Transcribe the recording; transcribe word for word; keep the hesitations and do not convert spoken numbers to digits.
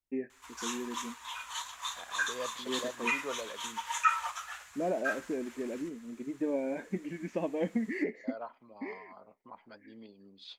هي كبيرة جدا. اللي هي الشكل الجديد ولا القديم؟ لا لا أس- القديم الجديد ده الجديد ده صعب أوي. يا رحمة رحمة أحمد دي م- مش